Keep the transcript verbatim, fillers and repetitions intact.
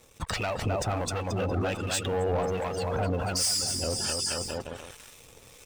clout from the time of the liquor store, or kind of, you know,